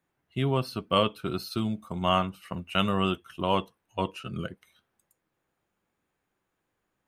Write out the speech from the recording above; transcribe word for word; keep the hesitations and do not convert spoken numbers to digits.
He was about to assume command from General Claude Auchinleck.